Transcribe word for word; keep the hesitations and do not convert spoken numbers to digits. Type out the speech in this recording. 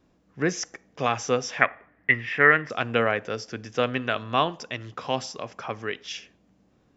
Risk classes help insurance underwriters to determine the amount and cost of coverage